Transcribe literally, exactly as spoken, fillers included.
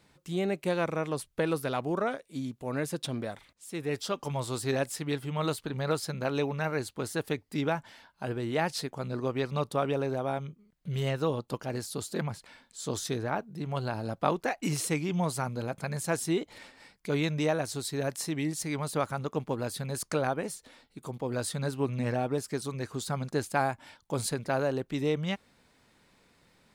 tiene que agarrar los pelos de la burra y ponerse a chambear. Sí, de hecho, como sociedad civil fuimos los primeros en darle una respuesta efectiva al V I H cuando el gobierno todavía le daba miedo tocar estos temas. Sociedad, dimos la, la pauta y seguimos dándola. Tan es así que hoy en día la sociedad civil seguimos trabajando con poblaciones claves y con poblaciones vulnerables, que es donde justamente está concentrada la epidemia.